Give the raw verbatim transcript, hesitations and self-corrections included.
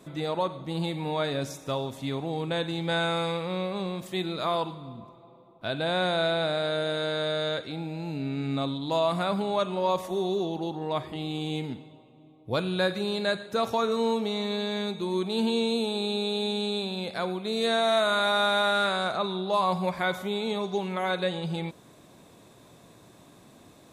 ربهم ويستغفرون لمن في الأرض ألا إن الله هو الغفور الرحيم والذين اتخذوا من دونه أولياء الله حفيظ عليهم